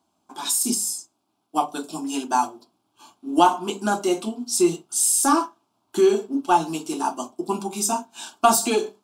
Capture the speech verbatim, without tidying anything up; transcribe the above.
pas six. Ou après combien le ba ou. Ou ap mettre dans tête tout, c'est ça que vous pouvez mettre la banque. Vous comprenez pour qui ça? Parce que